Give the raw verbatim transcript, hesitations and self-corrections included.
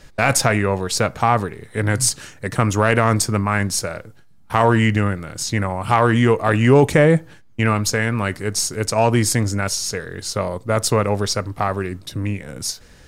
That's how you overset poverty. And it's, it comes right on to the mindset. How are you doing this? You know, how are you, are you okay? You know what I'm saying? Like it's, it's all these things necessary. So that's what overstepping poverty to me is.